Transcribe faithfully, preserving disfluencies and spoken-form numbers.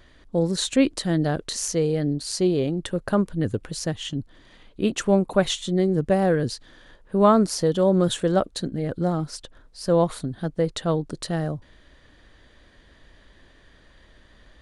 All the street turned out to see, and seeing to accompany the procession, each one questioning the bearers, who answered almost reluctantly at last, so often had they told the tale.